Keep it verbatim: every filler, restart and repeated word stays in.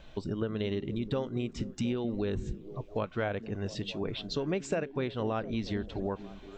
eliminated, and you don't need to deal with a quadratic in this situation. So it makes that equation a lot easier to work with.